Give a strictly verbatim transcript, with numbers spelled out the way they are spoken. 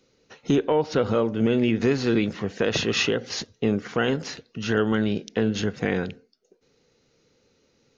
He also held many visiting professorships in France, Germany, and Japan.